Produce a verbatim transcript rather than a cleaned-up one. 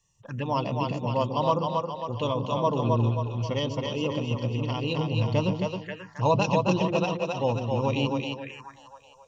قدموا على امريكا في موضوع القمر وطلعوا القمر والمشاريع الفضائيه وكانوا متفقين عليهم وهكذا. فهو بقى كان كل حاجه بقى اللي هو ايه